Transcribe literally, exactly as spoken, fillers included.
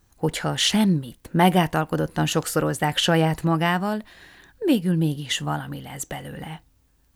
hogyha a semmit megátalkodottan sokszorozzák saját magával, végül mégis valami lesz belőle.